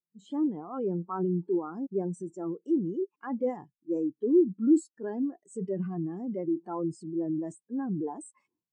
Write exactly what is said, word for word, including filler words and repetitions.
Chanel yang paling tua yang sejauh ini ada, yaitu Blues Creme sederhana dari tahun seribu sembilan ratus enam belas